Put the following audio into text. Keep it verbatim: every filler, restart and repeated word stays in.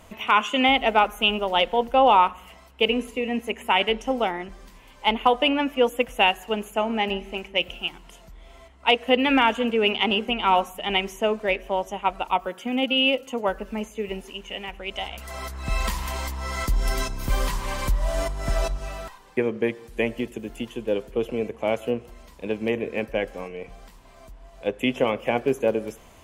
I'm passionate about seeing the light bulb go off, getting students excited to learn, and helping them feel success when so many think they can't. I couldn't imagine doing anything else, and I'm so grateful to have the opportunity to work with my students each and every day. Give a big thank you to the teachers that have pushed me in the classroom and have made an impact on me. A teacher on campus that is